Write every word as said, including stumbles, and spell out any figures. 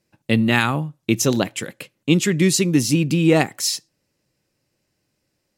And now it's electric. Introducing the Z D X.